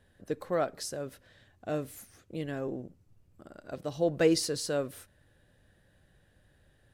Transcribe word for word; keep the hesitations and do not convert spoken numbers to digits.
the crux of, of you know, of the whole basis of